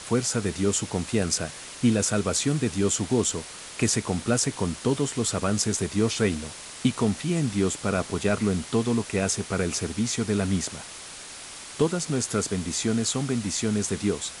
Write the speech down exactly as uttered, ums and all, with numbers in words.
fuerza de Dios su confianza, y la salvación de Dios su gozo, que se complace con todos los avances de Dios reino, y confía en Dios para apoyarlo en todo lo que hace para el servicio de la misma. Todas nuestras bendiciones son bendiciones de Dios,